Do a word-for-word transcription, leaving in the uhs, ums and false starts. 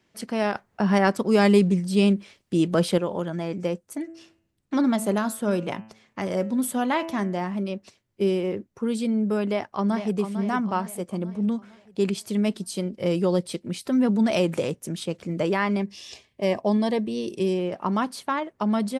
Gerçek haya hayata uyarlayabileceğin bir başarı oranı elde ettin. Bunu mesela söyle. Eee, bunu söylerken de, hani, eee, projenin böyle ana hedefinden bahset. Hani, bunu geliştirmek için, eee, yola çıkmıştım ve bunu elde ettim şeklinde. Yani, eee, onlara bir, eee, amaç ver. Amacı